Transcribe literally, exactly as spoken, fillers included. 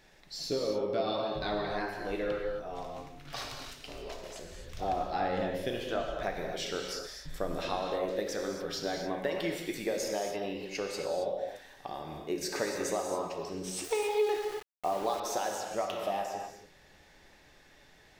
So about an hour and a half later, um, uh, I had finished up packing up the shirts from the holiday. Thanks everyone for snagging them up. Thank you if you guys snagged any shirts at all. Um, it's crazy. This last launch was insane. A lot of sizes dropping fast.